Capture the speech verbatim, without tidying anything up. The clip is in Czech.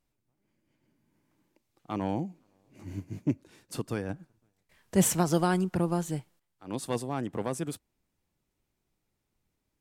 Ano. Co to je? To je svazování provazy. Ano, svazování provazy.